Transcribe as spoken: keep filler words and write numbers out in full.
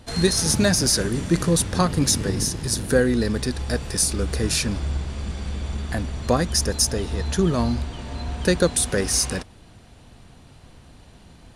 This is necessary because parking space is very limited at this location. And bikes that stay here too long take up space that